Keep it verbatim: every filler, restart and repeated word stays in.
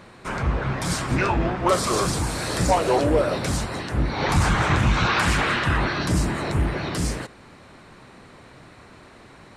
New record. Final round.